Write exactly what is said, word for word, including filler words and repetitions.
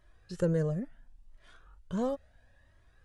The Miller? Oh.